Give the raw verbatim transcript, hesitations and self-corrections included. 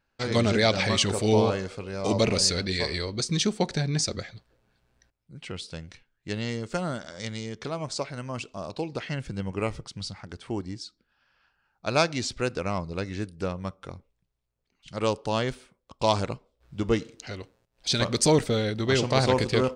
حقون الرياض حيشوفوه وبرا السعودية. ايوه بس نشوف وقتها النسب احنا. interesting. يعني فعلا يعني كلامك صح. لما اطول دحين في الديموغرافيكس مثلا حقت فوديز الاقي سبريد اراوند، الاقي جدة، مكة، الرياض، الطائف، القاهرة، دبي. حلو عشانك ف... بتصور في دبي والقاهرة كتير.